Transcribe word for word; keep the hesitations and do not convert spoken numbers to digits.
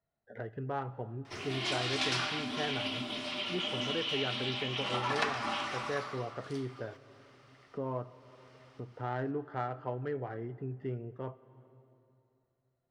เกิดอะไรขึ้นบ้างผมจริงใจได้เต็มที่แค่ไหนนี่ผมก็ได้พยายามจะดีเฟนต์ตัวเองไม่ว่าจะแก้ตัวกับพี่แต่ก็สุดท้ายลูกค้าเขาไม่ไหวจริงๆก็